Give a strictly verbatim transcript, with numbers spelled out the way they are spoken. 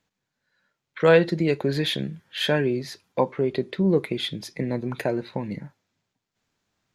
Prior to the acquisition, Shari's operated two locations in Northern California.